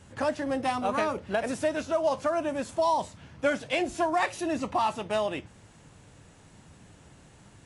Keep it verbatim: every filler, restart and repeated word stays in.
countrymen down the okay, road. And to say there's no alternative is false. There's insurrection is a possibility.